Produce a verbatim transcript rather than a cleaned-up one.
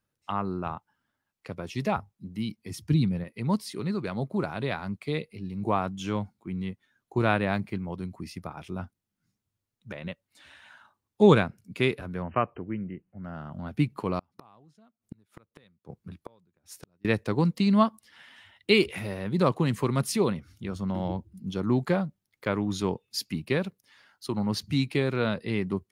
alla capacità di esprimere emozioni, dobbiamo curare anche il linguaggio, quindi curare anche il modo in cui si parla. Bene. Ora che abbiamo fatto quindi una, una piccola pausa, nel frattempo il podcast, la diretta continua e eh, vi do alcune informazioni. Io sono Gianluca Caruso Speaker, sono uno speaker e